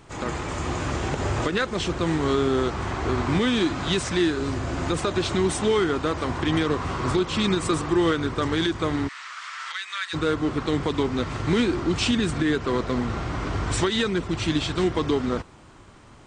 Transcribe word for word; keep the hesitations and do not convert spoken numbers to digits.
Так. Понятно, что там э, мы, если достаточные условия, да, там, к примеру, злочинец озброенный, там, или там война, не дай бог, и тому подобное, мы учились для этого, там, с военных училищ и тому подобное.